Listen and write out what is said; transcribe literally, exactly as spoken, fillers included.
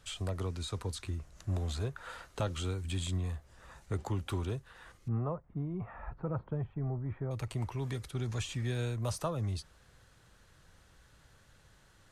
Nagrody Sopockiej Muzy, także w dziedzinie kultury. No i coraz częściej mówi się o takim klubie, który właściwie ma stałe miejsce